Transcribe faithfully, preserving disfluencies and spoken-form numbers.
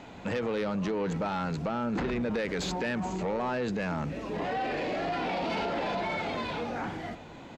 Heavily on George Barnes. Barnes hitting the deck. A stamp flies down.